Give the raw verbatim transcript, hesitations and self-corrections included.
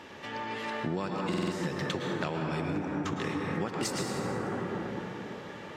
What is that took down my mood today? What is this?